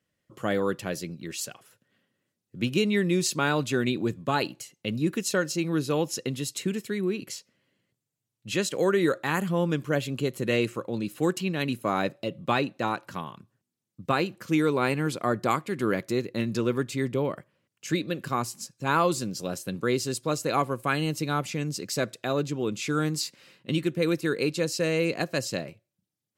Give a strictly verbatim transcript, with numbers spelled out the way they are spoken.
prioritizing yourself. Begin your new smile journey with Byte, and you could start seeing results in just two to three weeks. Just order your at-home impression kit today for only fourteen ninety-five dollars at byte dot com. Byte clear aligners are doctor-directed and delivered to your door. Treatment costs thousands less than braces, plus they offer financing options, accept eligible insurance, and you could pay with your H S A, F S A.